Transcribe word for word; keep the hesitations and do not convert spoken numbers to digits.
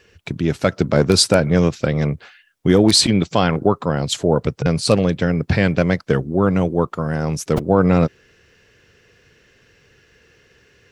could be affected by this, that, and the other thing. And we always seem to find workarounds for it. But then suddenly during the pandemic, there were no workarounds. There were none of